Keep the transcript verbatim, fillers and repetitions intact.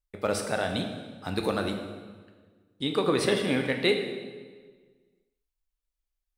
పురస్కారాన్ని అందుకున్నది. ఇంకొక విశేషం ఏమిటంటే